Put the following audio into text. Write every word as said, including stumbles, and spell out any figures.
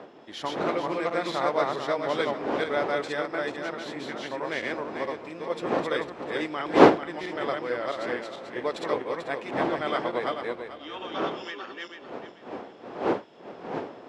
এই সংখ্যালঘু নেতা শাহবাজ হোসেন বলেন বেড়াদার চেয়ারম্যান ইকরাম সিংহের স্মরণে গত তিন বছর ধরে এই মাটির মেলা হয়ে আসছে। এবছরও একই মেলা হবে।